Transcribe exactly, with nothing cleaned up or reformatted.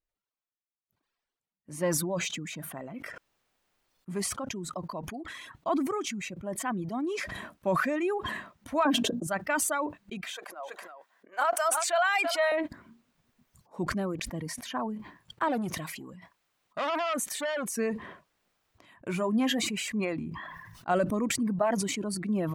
Zezłościł się Felek, wyskoczył z okopu, odwrócił się plecami do nich, pochylił, płaszcz zakasał i krzyknął. No to strzelajcie! Huknęły cztery strzały, ale nie trafiły. O, strzelcy! Żołnierze się śmieli, ale porucznik bardzo się rozgniewał.